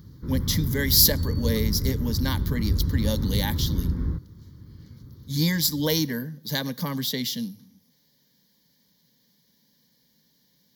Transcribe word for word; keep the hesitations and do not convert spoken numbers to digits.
went two very separate ways. It was not pretty. It was pretty ugly, actually. Years later, I was having a conversation